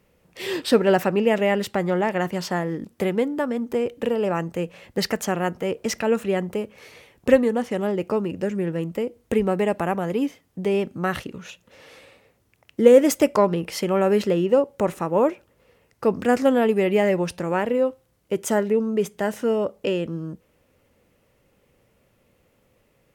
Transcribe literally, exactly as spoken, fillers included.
sobre la familia real española gracias al tremendamente relevante, descacharrante, escalofriante Premio Nacional de Cómic dos mil veinte, Primavera para Madrid, de Magius. Leed este cómic, si no lo habéis leído, por favor, compradlo en la librería de vuestro barrio, echadle un vistazo en